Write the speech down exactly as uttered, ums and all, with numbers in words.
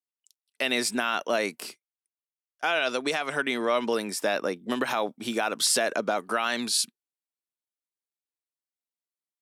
and is not like, I don't know, that we haven't heard any rumblings that, like, remember how he got upset about Grimes